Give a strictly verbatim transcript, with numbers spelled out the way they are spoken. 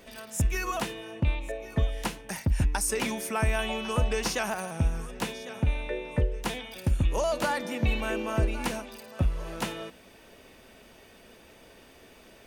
I say you fly and you know the shine. Oh God, give me my Maria.